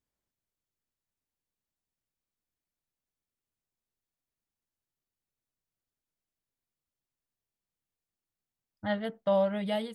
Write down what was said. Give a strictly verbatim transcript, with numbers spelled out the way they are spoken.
Evet, doğru. Ya